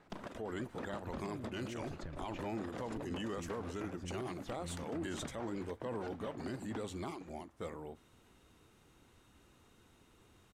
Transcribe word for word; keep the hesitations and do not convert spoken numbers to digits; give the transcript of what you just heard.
Reporting for Capital Confidential, outgoing Republican U S Representative John Faso is telling the federal government he does not want federal